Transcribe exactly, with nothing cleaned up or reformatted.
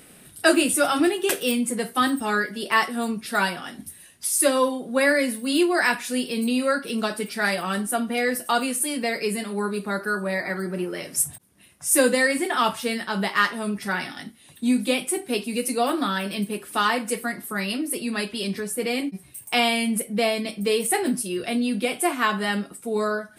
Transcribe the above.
Okay, so I'm going to get into the fun part, the at-home try-on. So, whereas we were actually in New York and got to try on some pairs, obviously there isn't a Warby Parker where everybody lives. So there is an option of the at-home try-on. You get to pick, you get to go online and pick five different frames that you might be interested in, and then they send them to you, and you get to have them for